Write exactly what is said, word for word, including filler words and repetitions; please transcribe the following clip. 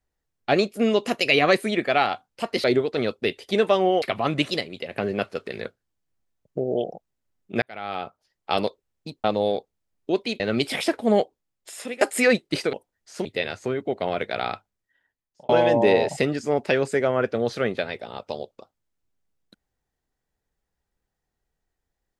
アニツンの盾がやばいすぎるから、盾しかいることによって敵の番をしか番できないみたいな感じになっちゃってんだよ。おだから、あの、いあの、オーティー みたいなめちゃくちゃこの、それが強いって人が、そうみたいな、そういう効果もあるから、そういう面で戦術の多様性が生まれて面白いんじゃないかなと思った。